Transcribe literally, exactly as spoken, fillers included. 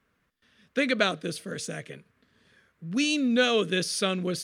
Think about this for a second. We know this son was